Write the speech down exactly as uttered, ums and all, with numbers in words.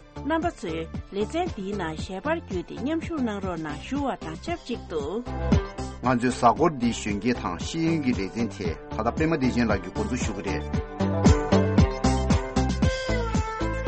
Number two, Lizenti na Shepherd Cutie, Yamshu Narona, Shua, Chepchik. Anju Sagor di Shungi Tang, Shingi Lizenti, Hadapema de Jen like you could do sugar.